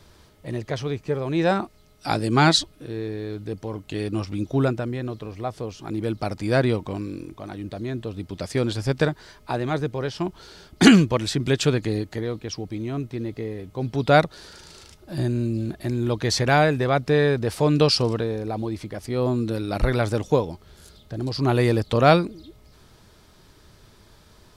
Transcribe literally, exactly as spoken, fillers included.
En el caso de Izquierda Unida, además eh, de porque nos vinculan también otros lazos a nivel partidario con, con ayuntamientos, diputaciones, etcétera, además de por eso, por el simple hecho de que creo que su opinión tiene que computar en, en lo que será el debate de fondo sobre la modificación de las reglas del juego. Tenemos una ley electoral